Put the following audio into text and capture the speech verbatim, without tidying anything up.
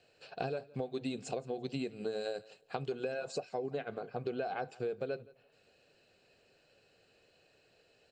أهلك موجودين، صحابك موجودين، آه، الحمد لله في صحة ونعمة، الحمد لله قاعد في بلد.